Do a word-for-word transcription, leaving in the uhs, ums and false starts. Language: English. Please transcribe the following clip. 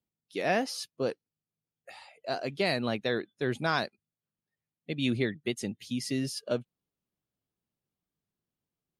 guess, but uh, again, like there, there's not, maybe you hear bits and pieces of